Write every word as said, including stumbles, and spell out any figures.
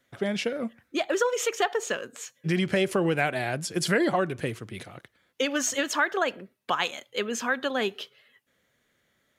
Man show? Yeah, it was only six episodes. Did you pay for without ads? It's very hard to pay for Peacock. It was it was hard to like buy it. It was hard to like